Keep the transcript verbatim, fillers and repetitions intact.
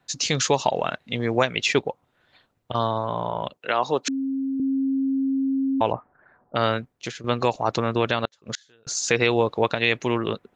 是听说好玩，因为我也没去过。嗯、然后好了，嗯、就是温哥华、多伦多这样的城市，City Walk 我感觉也不如伦